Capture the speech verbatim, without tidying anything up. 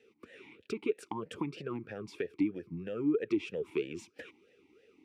Tickets are twenty-nine pounds fifty with no additional fees.